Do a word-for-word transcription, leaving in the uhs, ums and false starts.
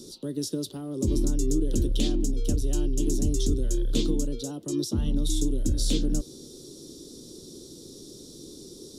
Breaking skills, power levels not neuter. Put the cap in the caps, yeah, niggas ain't true there. Goku with a job, promise I ain't no shooter. Super no.